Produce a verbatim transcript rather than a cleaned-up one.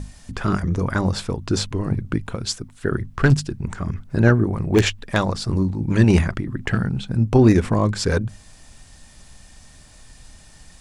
time, though Alice felt disappointed because the fairy prince didn't come, and everyone wished Alice and Lulu many happy returns, and Bully the Frog said,